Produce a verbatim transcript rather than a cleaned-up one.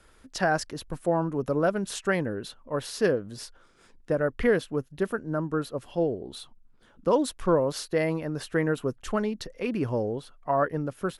The task is performed with eleven strainers, or sieves, that are pierced with different numbers of holes. Those pearls staying in the strainers with twenty to eighty holes are in the first